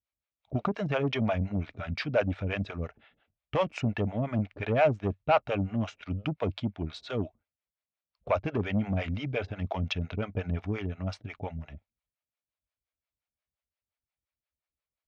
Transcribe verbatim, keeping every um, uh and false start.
Cu cât înțelegem mai mult că, în ciuda diferențelor, toți suntem oameni creați de Tatăl nostru după chipul Său, cu atât devenim mai liberi să ne concentrăm pe nevoile noastre comune.